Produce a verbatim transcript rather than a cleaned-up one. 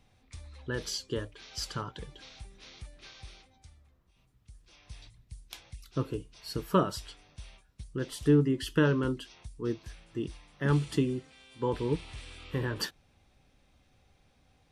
Let's get started. Okay, so first let's do the experiment with the empty bottle and